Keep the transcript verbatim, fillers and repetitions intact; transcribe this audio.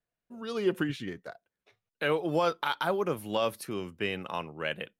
really appreciate that. It was, I would have loved to have been on Reddit